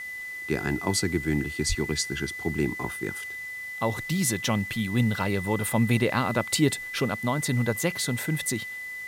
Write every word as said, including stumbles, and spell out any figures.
der ein außergewöhnliches juristisches Problem aufwirft. Auch diese John P. Wynne-Reihe wurde vom W D R adaptiert, schon ab neunzehnhundertsechsundfünfzig.